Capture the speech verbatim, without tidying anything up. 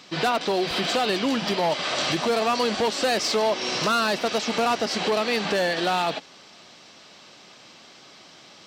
Il dato ufficiale, l'ultimo di cui eravamo in possesso, ma è stata superata sicuramente la